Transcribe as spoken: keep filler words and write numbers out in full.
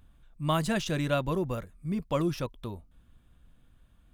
माझ्या शरीराबरोबर मी पळू शकतो.